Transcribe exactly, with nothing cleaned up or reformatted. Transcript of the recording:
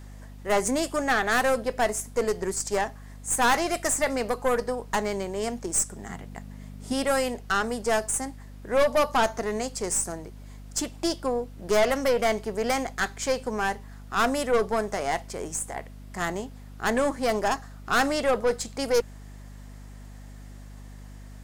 రజనీకున్న అనారోగ్య పరిస్థితుల దృష్ట్యా శారీరక శ్రమ ఇవ్వకూడదు అనే నిర్ణయం తీసుకున్నారట. హీరోయిన్ ఆమీ జాక్సన్ రోబో పాత్రనే చేస్తోంది. చిట్టీకు గేలం వేయడానికి విలన్ అక్షయ్ కుమార్ ఆమీ రోబోను తయారు చేయిస్తాడు. కానీ అనూహ్యంగా ఆమీ రోబో చిట్టి